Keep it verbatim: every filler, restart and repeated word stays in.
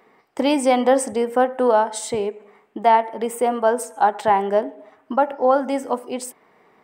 Three genders refer to a shape that resembles a triangle, but all these of its